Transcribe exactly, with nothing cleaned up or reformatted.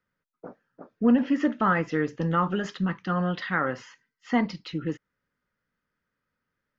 One of his advisors, the novelist Macdonald Harris, sent it to his